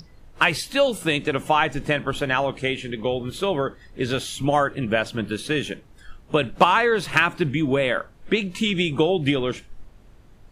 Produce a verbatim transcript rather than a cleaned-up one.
I still think that a five to ten percent allocation to gold and silver is a smart investment decision. But buyers have to beware. Big T V gold dealers